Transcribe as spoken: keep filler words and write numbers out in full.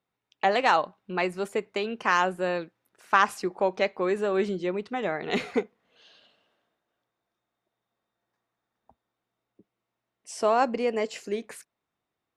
É legal, mas você ter em casa fácil qualquer coisa hoje em dia é muito melhor, né? Só abrir a Netflix